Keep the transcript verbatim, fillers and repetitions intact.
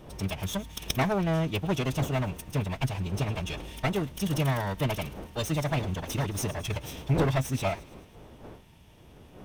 怎么讲很松，然后呢也不会觉得像塑料那种这种怎么按起来很黏这样的感觉。反正就金属键料个人来讲，我试一下再换一个红酒吧，其他我就不试了，我觉得红酒的话试起来。